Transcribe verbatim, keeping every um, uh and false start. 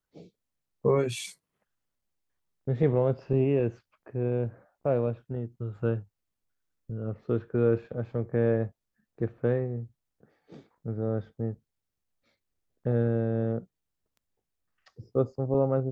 Pois, Mas sim, provavelmente seria esse, porque pá, eu acho bonito, não sei. Há pessoas que ach- acham que é, que é feio, mas eu acho bonito. Eh, Se fosse um valor mais